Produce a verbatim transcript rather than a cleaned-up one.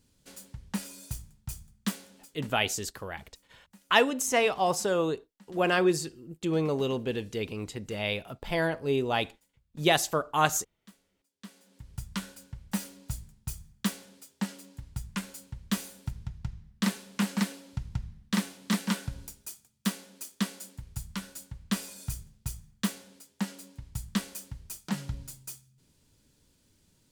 advice is correct. I would say also, when I was doing a little bit of digging today, apparently, like, yes, for us,